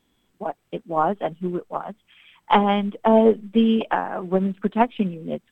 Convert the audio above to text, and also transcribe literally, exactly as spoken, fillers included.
what it was and who it was. And uh, the uh, women's protection units